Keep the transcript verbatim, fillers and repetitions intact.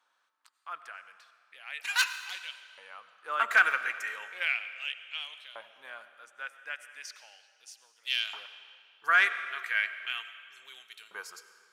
I'm Diamond. Yeah, I I, I know who I am. Like, I'm kind of the big deal. Yeah, like, oh, okay. Yeah, that's that's, that's this call. This is what we're gonna yeah. do. Right? Okay, well, we won't be doing business.